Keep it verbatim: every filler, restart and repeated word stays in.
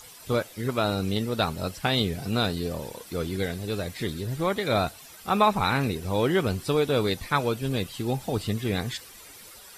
对，日本民主党的参议员呢，有有一个人他就在质疑，他说这个安保法案里头，日本自卫队为他国军队提供后勤支援，